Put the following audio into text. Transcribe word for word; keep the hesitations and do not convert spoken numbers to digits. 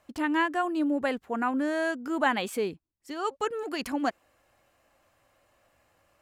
बिथाङा गावनि म'बाइल फ'नावनो गोबानायसै। जोबोद मुगैथावमोन!